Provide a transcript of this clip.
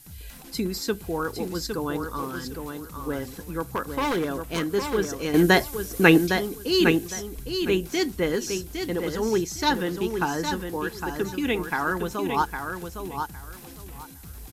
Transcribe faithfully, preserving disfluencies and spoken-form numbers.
to support to what was support going on was going on with your portfolio. With your and this was in the nineteen eighties. They did this, they did and it was only seven because, only seven of course, because the computing, of course, power, the was computing power was a lot.